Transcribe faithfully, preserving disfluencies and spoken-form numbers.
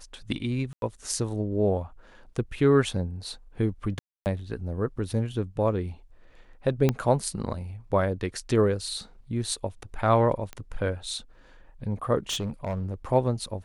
to the eve of the Civil War, the Puritans, who predominated in the representative body, had been constantly, by a dexterous use of the power of the purse, encroaching on the province of